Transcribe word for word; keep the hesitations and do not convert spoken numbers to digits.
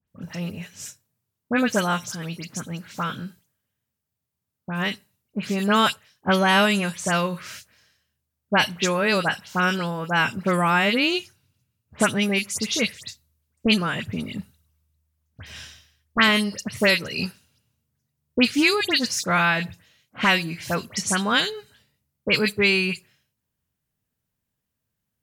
spontaneous. When was the last time you did something fun? Right? If you're not allowing yourself that joy or that fun or that variety, something needs to shift, in my opinion. And thirdly, if you were to describe how you felt to someone, it would be,